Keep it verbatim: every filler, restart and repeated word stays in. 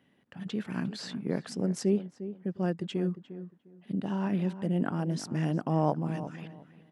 Twenty francs, your excellency, replied the Jew, and I have been an honest man all my life.